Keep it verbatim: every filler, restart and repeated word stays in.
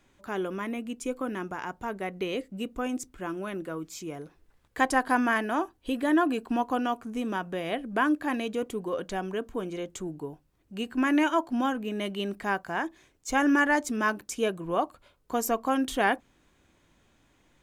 kalo mane gitieko namba apar gadek gi points prang'wen gauchiel. Kata kamano, higano gik moko nok dhi maber bang' kane jotugo otamre puonjre tugo. Gik mane ok morgi ne gin kaka chal marach mag tiegruok, koso kontrak,